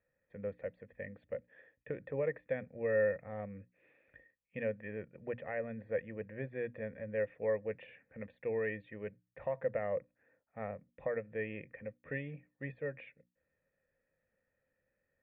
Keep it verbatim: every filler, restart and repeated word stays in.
and those types of things. But to to what extent were um, you know, the, which islands that you would visit, and, and therefore which kind of stories you would talk about, uh, part of the kind of pre-research?